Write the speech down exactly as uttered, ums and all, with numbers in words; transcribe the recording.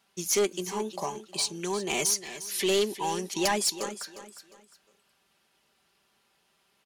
Desert in Hong Kong is known as Flame on the Iceberg.